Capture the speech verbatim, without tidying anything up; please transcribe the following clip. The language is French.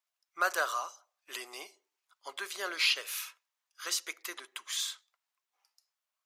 Madara, l'aîné, en devient le chef, respecté de tous.